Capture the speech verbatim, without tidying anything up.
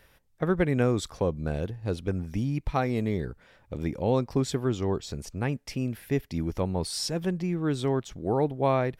Everybody knows Club Med has been the pioneer of the all-inclusive resort since nineteen fifty, with almost seventy resorts worldwide